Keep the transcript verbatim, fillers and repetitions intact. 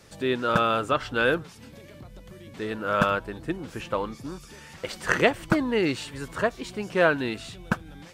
Den, äh, sag schnell. Den, äh, den Tintenfisch da unten. Ich treff den nicht. Wieso treff ich den Kerl nicht?